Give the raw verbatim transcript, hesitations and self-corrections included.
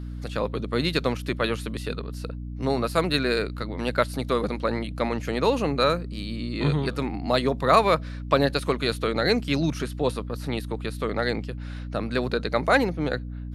сначала предупредить о том, что ты пойдешь собеседоваться. Ну, на самом деле, как бы, мне кажется, никто в этом плане никому ничего не должен, да, и угу. это мое право понять, а сколько я стою на рынке, и лучший способ оценить, сколько я стою на рынке, там, для вот этой компании, например,